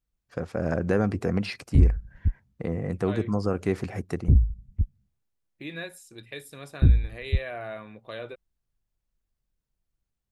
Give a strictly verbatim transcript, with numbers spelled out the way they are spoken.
ف- فده ما بيتعملش كتير. إيه، انت وجهة ايوه. نظرك ايه في الحتة دي؟ في ناس بتحس مثلا ان هي مقيده